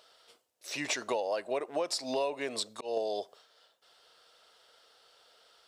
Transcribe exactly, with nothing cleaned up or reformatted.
future goal? Like, what what's Logan's goal